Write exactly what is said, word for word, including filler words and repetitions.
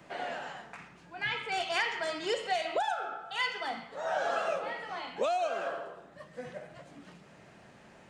When I say Angelin, you say woo! Angelin! Angelin! Whoa!